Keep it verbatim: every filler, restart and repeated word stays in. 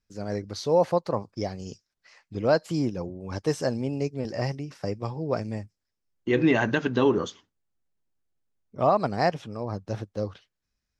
الزمالك، بس هو فترة يعني. دلوقتي لو هتسأل مين نجم الأهلي فيبقى هو إمام. يا ابني هداف الدوري اصلا. اه، ما أنا عارف إن هو هداف الدوري.